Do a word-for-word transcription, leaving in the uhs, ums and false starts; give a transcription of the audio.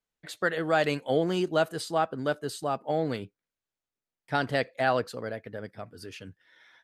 expert at writing only leftist slop and leftist slop only, contact Alex over at Academic Composition.